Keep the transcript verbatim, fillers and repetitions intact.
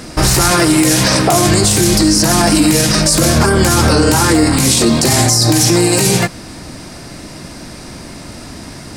Only true desire. Swear I'm not a liar. You should dance with me.